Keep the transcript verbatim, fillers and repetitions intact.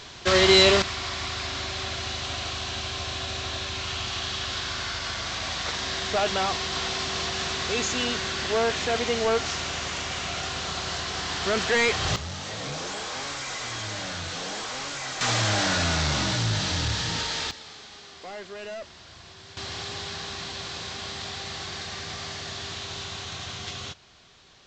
Radiator. Side mount. A C works, everything works. Runs great. Fires right up.